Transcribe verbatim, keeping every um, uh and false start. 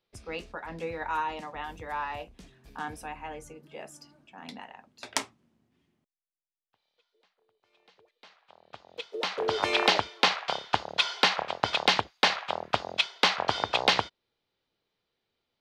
It's great for under your eye and around your eye, um, so I highly suggest trying that out.